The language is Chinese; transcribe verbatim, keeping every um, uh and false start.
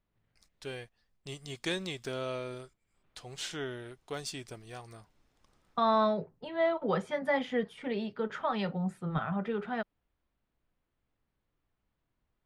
对，你，你跟你的同事关系怎么样呢？嗯，因为我现在是去了一个创业公司嘛，然后这个创业